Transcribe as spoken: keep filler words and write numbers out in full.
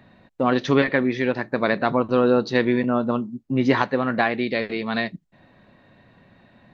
তোমার যে ছবি আঁকার বিষয়টা থাকতে পারে, তারপর ধরো যে হচ্ছে বিভিন্ন যেমন নিজে হাতে বানানো ডায়েরি টায়েরি মানে